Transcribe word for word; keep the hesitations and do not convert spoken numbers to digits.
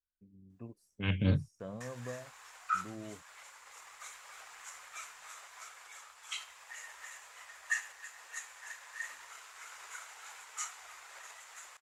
do, do Uhum. samba, do